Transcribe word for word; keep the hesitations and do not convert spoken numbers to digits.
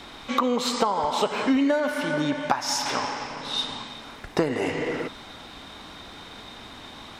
constance, une infinie patience. Telle est